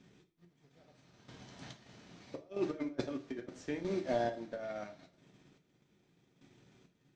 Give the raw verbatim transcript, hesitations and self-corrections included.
Well, by myself, Tirat Singh, and uh,